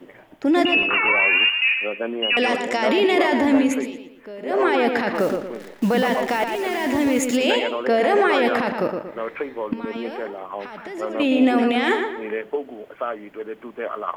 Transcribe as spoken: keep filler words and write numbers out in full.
तुना बलात्कारी नराधमीसले कर माय खाक बलात्कारी नराधमीसले कर माय खाक माय हात जोडी नवण्या